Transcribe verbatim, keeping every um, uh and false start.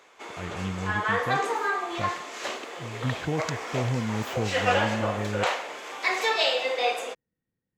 aj oni môžu písať, tak vyšlo ti z toho niečo zaujímavé?